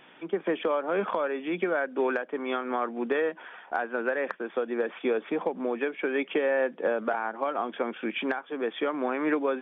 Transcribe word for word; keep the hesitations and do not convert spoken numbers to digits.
اینکه فشارهای خارجی که بر دولت میانمار بوده از نظر اقتصادی و سیاسی خب موجب شده که به هر حال آنگ سان سوچی نقش بسیار مهمی رو بازی